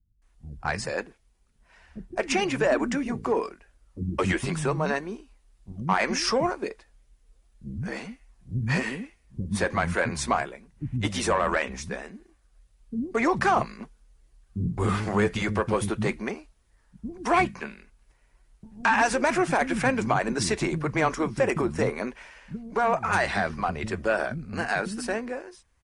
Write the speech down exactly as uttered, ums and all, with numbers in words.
I said. A change of air would do you good. Oh, you think so, mon ami? I am sure of it. Eh? Eh? Said my friend, smiling. It is all arranged, then? Will you come? Where do you propose to take me? Brighton. As a matter of fact, a friend of mine in the city put me onto a very good thing, and, well, I have money to burn, as the saying goes.